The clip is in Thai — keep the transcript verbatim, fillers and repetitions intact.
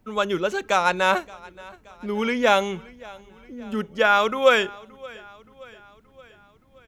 วันหยุดราชการนะรู้หรือยังหยุดยาวด้วย